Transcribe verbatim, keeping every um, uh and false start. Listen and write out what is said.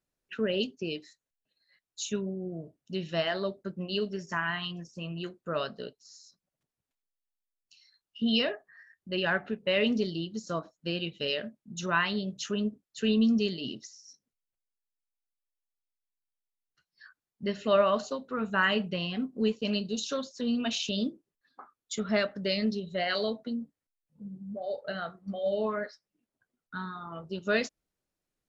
creative to develop new designs and new products. Here, they are preparing the leaves of vetiver, drying and trim, trimming the leaves. The floor also provides them with an industrial sewing machine to help them developing more, uh, more uh, diverse